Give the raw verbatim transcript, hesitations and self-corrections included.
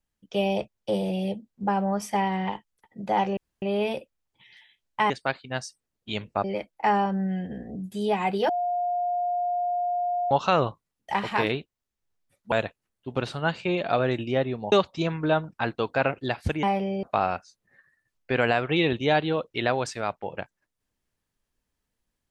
que eh, vamos a darle diez páginas y empapado. am, diario. Mojado. Ok. Ajá. A ver, tu personaje abre el diario mojado. Los dedos tiemblan al tocar las frías Al- tapadas, pero al abrir el diario el agua se evapora.